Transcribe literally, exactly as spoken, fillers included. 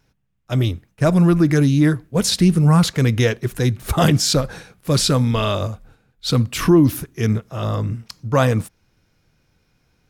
I mean, Calvin Ridley got a year. What's Stephen Ross going to get if they find some, for some uh, some truth in um, Brian?